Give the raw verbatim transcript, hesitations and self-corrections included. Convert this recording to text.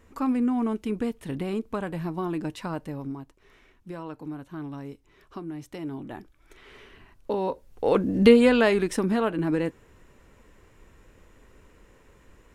Kan vi nå någonting bättre? Det är inte bara det här vanliga tjatet om att vi alla kommer att handla i, hamna i stenåldern. Och, och det gäller ju liksom hela den här berättelsen.